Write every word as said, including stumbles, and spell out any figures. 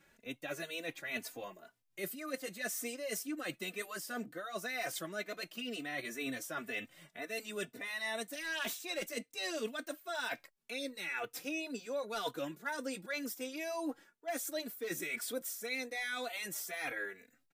It doesn't mean a transformer. If you were to just see this, you might think it was some girl's ass from like a bikini magazine or something. And then you would pan out and say, ah, shit, it's a dude, what the fuck? And now, Team You're Welcome proudly brings to you Wrestling Physics with Sandow and Saturn.